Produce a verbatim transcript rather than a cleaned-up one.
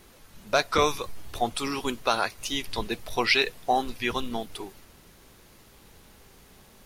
Bakov prend toujours une part active dans des projets environnementaux.